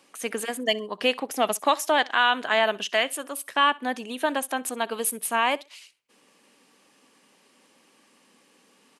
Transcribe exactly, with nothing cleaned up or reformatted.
Hast hier gesessen, denken, okay, guckst mal, was kochst du heute Abend? Ah ja, dann bestellst du das grad, ne? Die liefern das dann zu einer gewissen Zeit.